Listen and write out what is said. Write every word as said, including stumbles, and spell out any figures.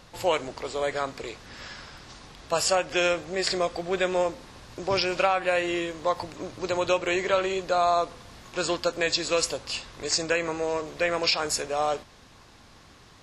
formu kroz ovaj Grand Prix. Pa sad, mislim, ako budemo, Bože zdravlja, i ako budemo dobro igrali, da rezultat neće izostati. Mislim da imamo, da imamo šanse da